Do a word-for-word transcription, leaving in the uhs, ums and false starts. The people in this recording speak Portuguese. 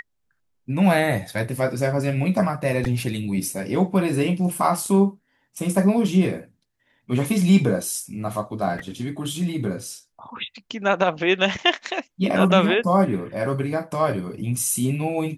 Não é. Você vai ter, você vai fazer muita matéria de encher linguiça. Eu, por exemplo, faço ciência e tecnologia. Eu já fiz Libras na faculdade. Eu tive curso de Libras. Oxe, que nada a ver, né? E Que era nada a ver. obrigatório, era obrigatório. Ensino